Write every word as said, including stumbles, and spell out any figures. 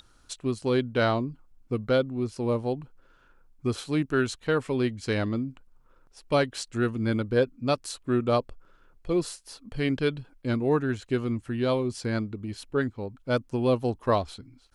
was laid down, the bed was leveled, the sleepers carefully examined, spikes driven in a bit, nuts screwed up, posts painted, and orders given for yellow sand to be sprinkled at the level crossings.